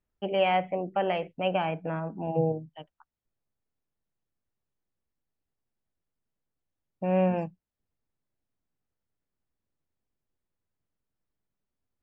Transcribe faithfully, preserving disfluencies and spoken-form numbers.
लिए यार सिंपल है, इसमें क्या है इतना मुंह लगा। हम्म।